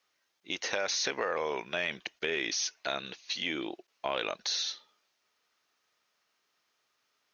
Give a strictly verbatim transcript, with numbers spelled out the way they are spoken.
It has several named bays and few islands.